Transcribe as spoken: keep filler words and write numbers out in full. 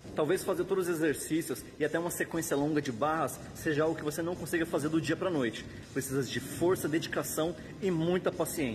Talvez fazer todos os exercícios e até uma sequência longa de barras seja algo que você não consiga fazer do dia para a noite. Precisa de força, dedicação e muita paciência.